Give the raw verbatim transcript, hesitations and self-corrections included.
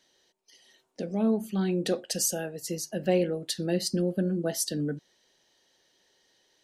The Royal Flying Doctor Service is available to most northern and western republics.